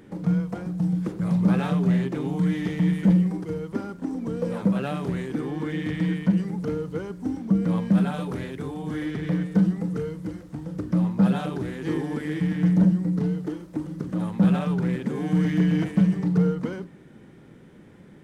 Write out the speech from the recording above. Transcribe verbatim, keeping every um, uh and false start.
Gambala we do we, Gambala we do we, Gambala we do we, Gambala we do we, Gambala we do we.